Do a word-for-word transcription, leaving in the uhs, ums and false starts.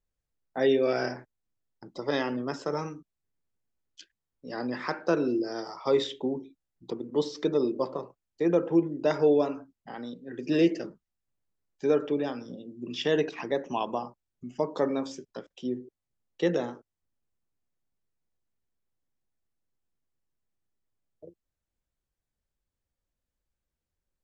ايوه، انت فاهم يعني مثلا، يعني حتى الهاي سكول انت بتبص كده للبطل تقدر تقول ده هو انا، يعني ريليتابل. تقدر تقول يعني بنشارك حاجات مع بعض، بنفكر نفس التفكير كده.